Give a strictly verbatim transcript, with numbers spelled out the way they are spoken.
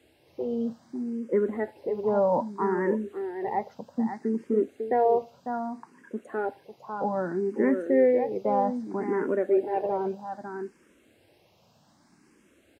See, it would have to go on the actual PlayStation itself, the top, the top, or your dresser, your desk, whatnot, whatever you have it on. Have it on.